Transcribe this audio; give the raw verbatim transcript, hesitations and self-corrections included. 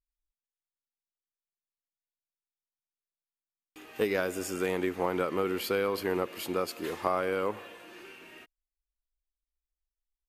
Hey guys, this is Andy of Wyandotte Motor Sales here in Upper Sandusky, Ohio.